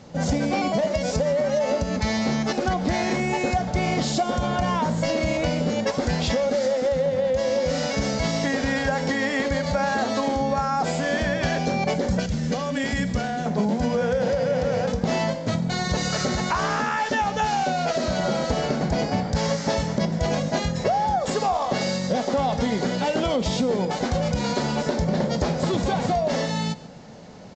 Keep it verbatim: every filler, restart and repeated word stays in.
Te deixei, não queria que chorasse. Chorei, queria que me perdoasse. Não me perdoei. Ai, meu Deus! Uh, Simão! É top, é luxo.